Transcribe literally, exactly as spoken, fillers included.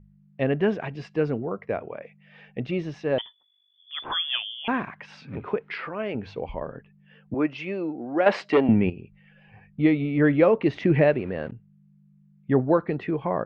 And it does, it just doesn't work that way. And Jesus said, relax and quit trying so hard. Would you rest in me? Your, your yoke is too heavy, man. You're working too hard.